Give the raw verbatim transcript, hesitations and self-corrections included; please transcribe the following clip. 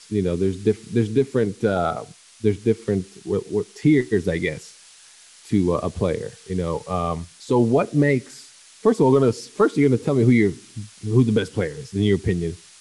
you know, there's diff- there's different uh, there's different what, what tiers, I guess, to uh, a player. You know, um, so what makes first of all, we're gonna first you're gonna tell me who your who the best player is in your opinion.